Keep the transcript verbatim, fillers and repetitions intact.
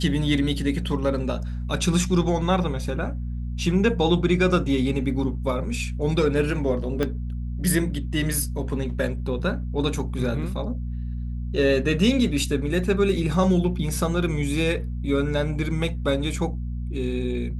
iki bin yirmi ikideki turlarında. Açılış grubu onlardı mesela. Şimdi Balu Brigada diye yeni bir grup varmış. Onu da öneririm bu arada. Onu da bizim gittiğimiz opening band'ti o da. O da çok güzeldi Hı. falan. Ee, dediğin gibi işte millete böyle ilham olup insanları müziğe yönlendirmek bence çok e,